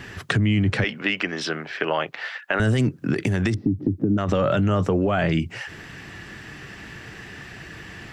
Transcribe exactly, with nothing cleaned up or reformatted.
communicate veganism, if you like. And I think that, you know, this is just another another way